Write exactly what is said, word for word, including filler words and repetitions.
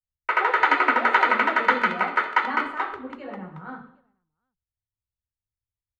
கோப்பையில முழுசா என்ன விடுறீங்க? நாங்க சாப்பிட்டு முடிக்க வேணாமா?